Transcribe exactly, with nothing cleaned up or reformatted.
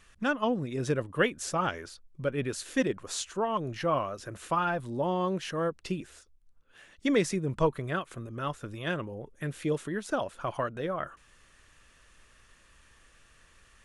Not only is it of great size, but it is fitted with strong jaws and five long, sharp teeth. You may see them poking out from the mouth of the animal and feel for yourself how hard they are.